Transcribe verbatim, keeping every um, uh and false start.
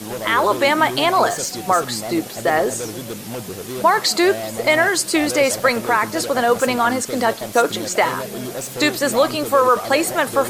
Alabama analyst Mark Stoops says. Mark Stoops enters Tuesday spring practice with an opening on his Kentucky coaching staff. Stoops is looking for a replacement for